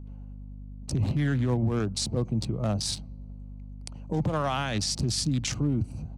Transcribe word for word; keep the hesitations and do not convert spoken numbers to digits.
to hear your word spoken to us. Open our eyes to see truth